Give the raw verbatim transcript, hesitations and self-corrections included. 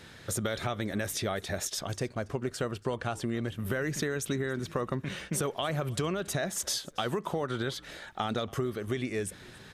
It's about having an S T I test. I take my public service broadcasting remit very seriously here in this programme. So I have done a test, I've recorded it, and I'll prove it really is